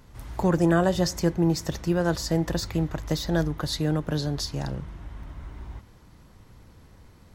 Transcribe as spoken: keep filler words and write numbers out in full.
Coordinar la gestió administrativa dels centres que imparteixen educació no presencial.